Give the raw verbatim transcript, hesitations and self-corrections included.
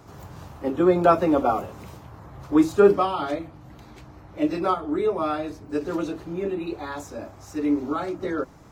and doing nothing about it. We stood by and did not realize that there was a community asset sitting right there.